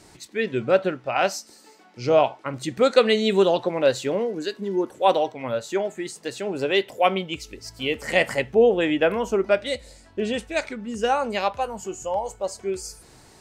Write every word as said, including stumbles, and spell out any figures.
X P de Battle Pass. Genre, un petit peu comme les niveaux de recommandation. Vous êtes niveau trois de recommandation. Félicitations, vous avez trois mille d'X P. Ce qui est très très pauvre, évidemment, sur le papier. Et j'espère que Blizzard n'ira pas dans ce sens. Parce que